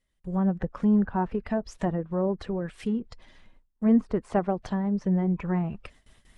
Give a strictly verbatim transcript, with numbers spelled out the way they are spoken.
one of the clean coffee cups that had rolled to her feet, rinsed it several times, and then drank.